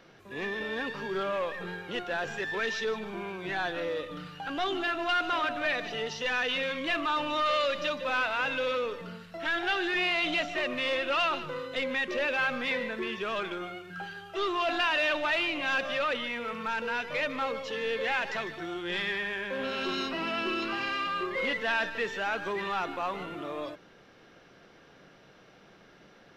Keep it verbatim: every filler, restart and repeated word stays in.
Kuro, Nita separation, Yale. Among them, one more dress, share you, Yamamo, Jopalo. Hello, yes, and neither. A metera mean the Mijolu. Who will let a wine up your you, Mana came out to talk to him. Hit that this I go up on.